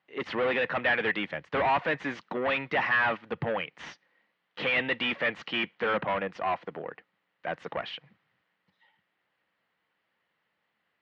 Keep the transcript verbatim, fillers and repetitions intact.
it's really going to come down to their defense. Their offense is going to have the points. Can the defense keep their opponents off the board? That's the question.